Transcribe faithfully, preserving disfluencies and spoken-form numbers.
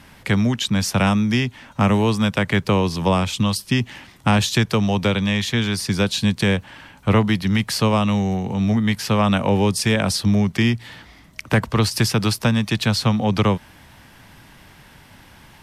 také mučné srandy a rôzne takéto zvláštnosti. A ešte to modernejšie, že si začnete robiť mixovanú, mixované ovocie a smoothie, tak proste sa dostanete časom od rov.